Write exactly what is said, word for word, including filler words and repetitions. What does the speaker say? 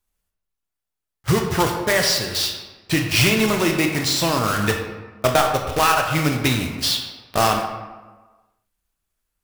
who professes to genuinely be concerned about the plight of human beings. Um,